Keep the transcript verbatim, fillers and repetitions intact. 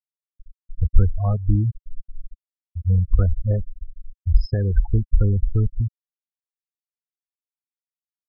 So press R B, then press X and set as quick play as filter.